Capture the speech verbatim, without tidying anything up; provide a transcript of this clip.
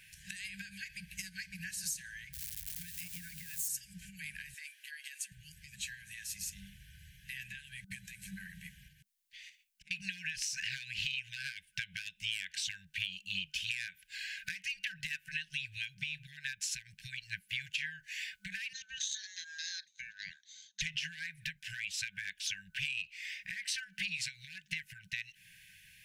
It might be, it might be necessary, but you know, again, at some point, I think Gary Gensler won't be the chair of the S E C, and that'll be a good thing for American people. Notice how he laughed about the X R P E T F. I think there definitely will be one at some point in the future, but I never saw a need for it to drive the price of X R P. X R P is a lot different than